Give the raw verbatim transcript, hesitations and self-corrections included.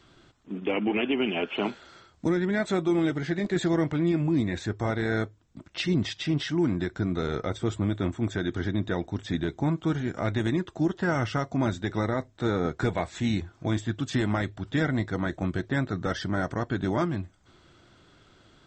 Da, bună dimineața! Bună dimineața, domnule președinte, se vor împlini mâine, se pare, cinci, cinci luni de când ați fost numit în funcția de președinte al Curții de Conturi. A devenit Curtea, așa cum ați declarat că va fi, o instituție mai puternică, mai competentă, dar și mai aproape de oameni?